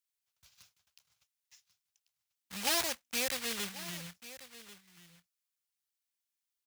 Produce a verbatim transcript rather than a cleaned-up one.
город первой любви.